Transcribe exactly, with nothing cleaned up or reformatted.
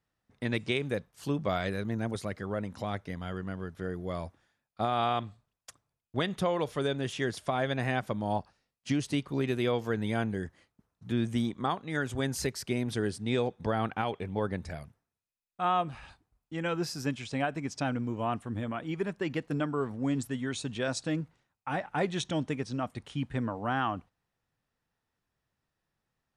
in a game that flew by. I mean, that was like a running clock game. I remember it very well. Um, win total for them this year is five and a half them all, juiced equally to the over and the under. Do the Mountaineers win six games, or is Neil Brown out in Morgantown? Um, you know, this is interesting. I think it's time to move on from him. Even if they get the number of wins that you're suggesting, I, I just don't think it's enough to keep him around.